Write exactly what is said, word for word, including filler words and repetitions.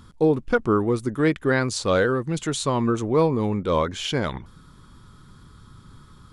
Old Pepper was the great-grandsire of Mister Somers' well-known dog Shem.